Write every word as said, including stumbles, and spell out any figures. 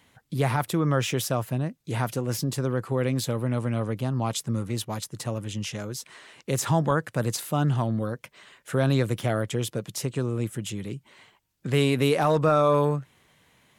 You have to immerse yourself in it. You have to listen to the recordings over and over and over again, watch the movies, watch the television shows. It's homework, but it's fun homework for any of the characters, but particularly for Judy. The the elbow,